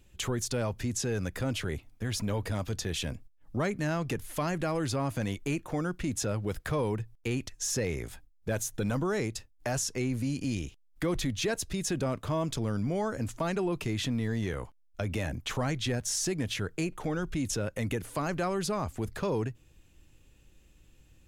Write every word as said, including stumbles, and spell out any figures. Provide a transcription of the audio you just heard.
Detroit-style pizza in the country, there's no competition. Right now, get five dollars off any eight-corner pizza with code eight save. That's the number eight, S A V E. Go to jets pizza dot com to learn more and find a location near you. Again, try Jet's signature eight-corner pizza and get five dollars off with code